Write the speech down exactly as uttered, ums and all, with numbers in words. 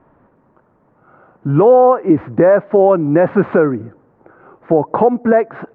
Law is therefore necessary for complex